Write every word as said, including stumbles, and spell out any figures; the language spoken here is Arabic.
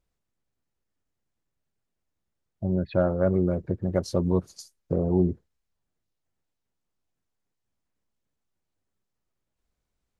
انا شغال تكنيكال سبورت في وي.